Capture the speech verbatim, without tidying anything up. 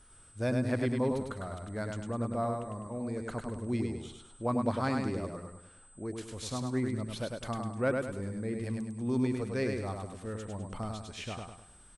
Then heavy motor cars began to run about on only a couple of wheels, one behind the other, which for some reason upset Tom dreadfully and made him gloomy for days after the first one passed the shop.